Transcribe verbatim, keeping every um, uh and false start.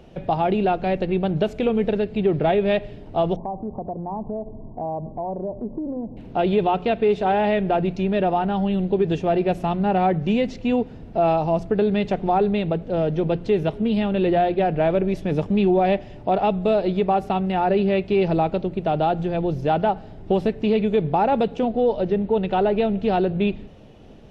पहाड़ी इलाका है, तकरीबन दस किलोमीटर तक की जो ड्राइव है वो काफ़ी ख़तरनाक है और इसी में ये वाक़या पेश आया है। इमदादी टीमें रवाना हुई, उनको भी दुश्वारी का सामना रहा। डी एच क्यू हॉस्पिटल में चकवाल में बच, जो बच्चे ज़ख्मी हैं उन्हें ले जाया गया, ड्राइवर भी इसमें ज़ख्मी हुआ है और अब ये बात सामने आ रही है कि हलाकतों की तादाद जो है वो ज़्यादा हो सकती है क्योंकि बारह बच्चों को जिनको निकाला गया उनकी हालत भी